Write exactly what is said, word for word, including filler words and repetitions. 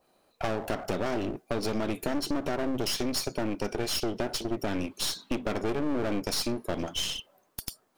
Al capdavall, els americans mataren dos-cents setanta-tres soldats britànics i perderen noranta-cinc homes.